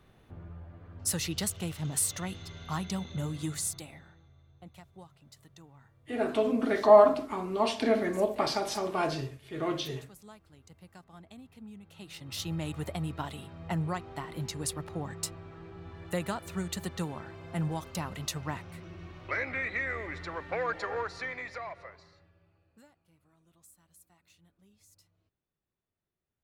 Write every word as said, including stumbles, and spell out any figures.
So she just gave him a straight, I don't know you stare, and kept walking to the door. Era tot un record al nostre remot passat salvatge, feroce. It was likely to pick up on any communication she made with anybody and write that into his report. They got through to the door and walked out into Rec. Linda Hughes to report to Orsini's office. That gave her a little satisfaction at least.